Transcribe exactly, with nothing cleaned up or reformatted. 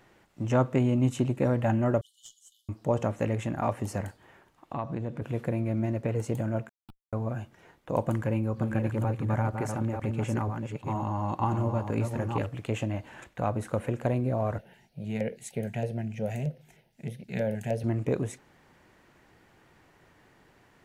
Job पे ये नीचे लिखा हुआ download post of the election officer, आप इधर पे क्लिक करेंगे। मैंने पहले से डाउनलोड किया हुआ है तो ओपन करेंगे। ओपन करने के बाद दोबारा आपके सामने एप्लीकेशन ऑन होगा, तो इस तरह की एप्लीकेशन है, तो आप इसको फिल करेंगे और ये इसकी एडवर्टाइजमेंट जो है, इस एडवर्टाइजमेंट पे उस